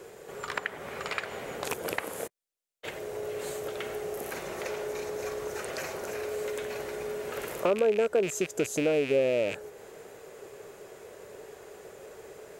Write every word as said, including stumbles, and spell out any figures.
あんまり中にシフトしないで、